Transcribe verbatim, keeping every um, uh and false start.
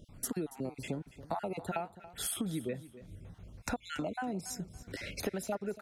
adeta su gibi. Tamamen aynısı. İşte mesela burada